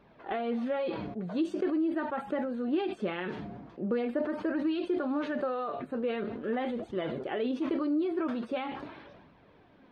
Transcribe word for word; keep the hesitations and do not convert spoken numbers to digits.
że jeśli tego nie zapasteryzujecie, bo jak zapasteryzujecie, to może to sobie leżeć, leżeć, ale jeśli tego nie zrobicie,